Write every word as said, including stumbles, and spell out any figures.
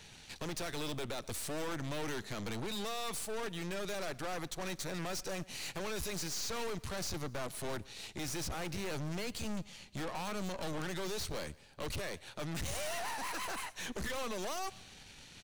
Let me talk a little bit about the Ford Motor Company. We love Ford. You know that. I drive a twenty ten Mustang. And one of the things that's so impressive about Ford is this idea of making your automobile... Oh, we're going to go this way. Okay. Um, we're going along?